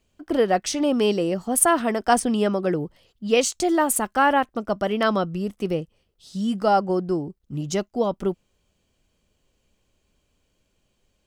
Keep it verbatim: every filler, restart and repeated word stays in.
ಗ್ರಾಹಕ್ರ ರಕ್ಷಣೆ ಮೇಲೆ ಹೊಸ ಹಣಕಾಸು ನಿಯಮಗಳು ಎಷ್ಟೆಲ್ಲ ಸಕಾರಾತ್ಮಕ ಪರಿಣಾಮ ಬೀರ್ತಿವೆ, ಹೀಗಾಗೋದು ನಿಜಕ್ಕೂ ಅಪ್ರೂಪ!